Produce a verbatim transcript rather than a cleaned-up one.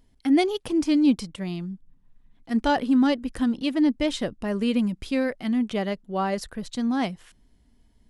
And then he continued to dream, and thought he might become even a bishop by leading a pure, energetic, wise Christian life.